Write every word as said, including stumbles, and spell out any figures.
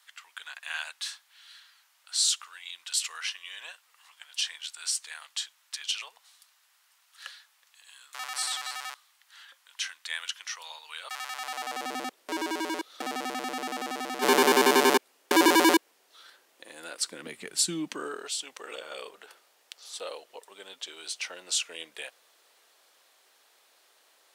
We're going to add a screen distortion unit. We're going to change this down to digital. And let's turn damage control all the way up. And that's going to make it super, super loud. So what we're going to do is turn the screen down.